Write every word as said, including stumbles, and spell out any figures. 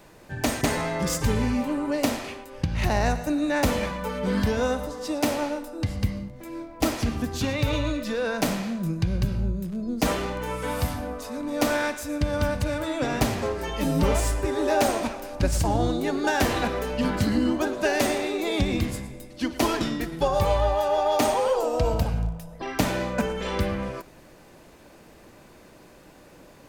You stayed awake half the night. Love is just what if it changes? Tell me why, tell me why, tell me why. It must be love that's on your mind. You're doing things you wouldn't before.